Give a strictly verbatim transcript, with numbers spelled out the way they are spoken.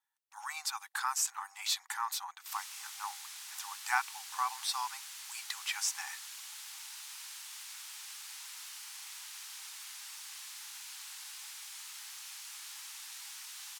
Marines are the constant our nation counts on to fight the unknown. And through adaptable problem solving, we do just that.